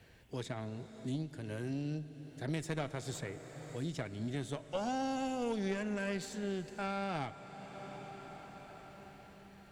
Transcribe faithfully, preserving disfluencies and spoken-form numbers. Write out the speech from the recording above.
我想您可能还没猜到他是谁，我一讲您一定说哦，原来是他。